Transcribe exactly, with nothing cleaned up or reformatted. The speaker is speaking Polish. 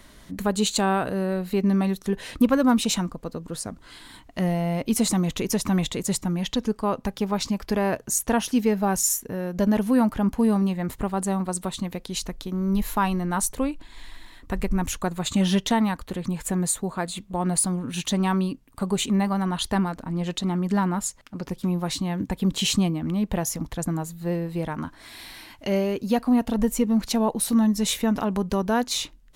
dwadzieścia w jednym mailu stylu, nie podoba mi się sianko pod obrusem. I coś tam jeszcze, i coś tam jeszcze, i coś tam jeszcze, tylko takie właśnie, które straszliwie was denerwują, krępują, nie wiem, wprowadzają was właśnie w jakiś taki niefajny nastrój. Tak jak na przykład właśnie życzenia, których nie chcemy słuchać, bo one są życzeniami kogoś innego na nasz temat, a nie życzeniami dla nas, albo takimi właśnie, takim ciśnieniem, nie? I presją, która jest na nas wywierana. Jaką ja tradycję bym chciała usunąć ze świąt albo dodać?